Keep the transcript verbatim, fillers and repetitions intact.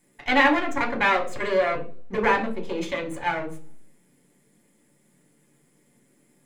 And I want to talk about sort of the, the ramifications of